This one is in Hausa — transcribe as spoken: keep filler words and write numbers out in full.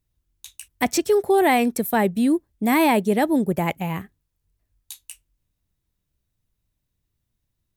A cikin korayen tufa biyu, na yagi rabin guda ɗaya.